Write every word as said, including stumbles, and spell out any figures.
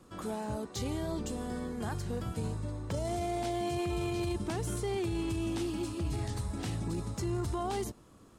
Crowd children at her feet, they perceive with two boys